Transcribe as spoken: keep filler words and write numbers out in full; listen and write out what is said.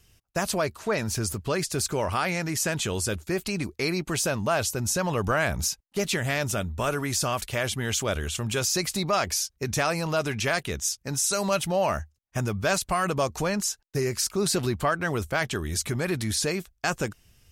That's why Quince is the place to score high-end essentials at fifty to eighty percent less than similar brands. Get your hands on buttery soft cashmere sweaters from just sixty bucks, Italian leather jackets, and so much more. And the best part about Quince, they exclusively partner with factories committed to safe, ethical...